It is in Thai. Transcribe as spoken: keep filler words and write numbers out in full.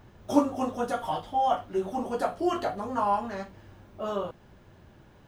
คุณคุณควรจะขอโทษหรือคุณควรจะพูดกับน้องๆนะเออ